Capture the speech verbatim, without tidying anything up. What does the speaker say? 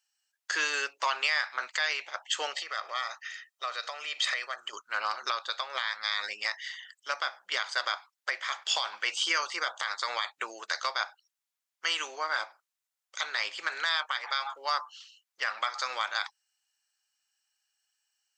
คือตอนเนี้ยมันใกล้แบบช่วงที่แบบว่าเราจะต้องรีบใช้วันหยุดนะเนาะเราจะต้องลางานอะไรเงี้ยแล้วแบบอยากจะแบบไปพักผ่อนไปเที่ยวที่แบบต่างจังหวัดดูแต่ก็แบบไม่รู้ว่าแบบอันไหนที่มันน่าไปบ้างเพราะว่าอย่างบางจังหวัดอะ